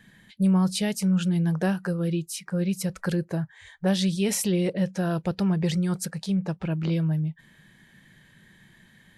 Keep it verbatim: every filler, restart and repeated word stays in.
Не молчать, нужно иногда говорить, говорить открыто, даже если это потом обернется какими-то проблемами.